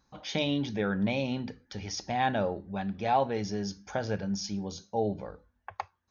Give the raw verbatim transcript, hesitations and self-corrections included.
changed their name to Hispano when Galvez's presidency was over.